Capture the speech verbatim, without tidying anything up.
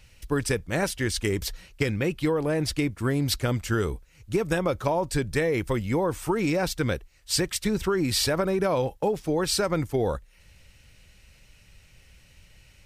Experts at Masterscapes can make your landscape dreams come true. Give them a call today for your free estimate. six two three, seven eight zero, zero four seven four.